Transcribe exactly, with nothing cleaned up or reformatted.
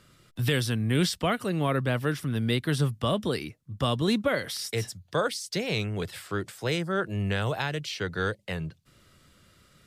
There's a new sparkling water beverage from the makers of Bubbly, Bubbly Burst. It's bursting with fruit flavor, no added sugar, and